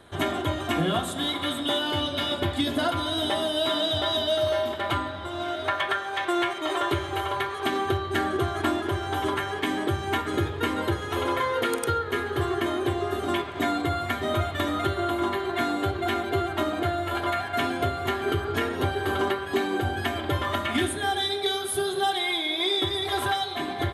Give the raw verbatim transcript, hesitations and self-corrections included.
Yoshlik bizni olib ketadi.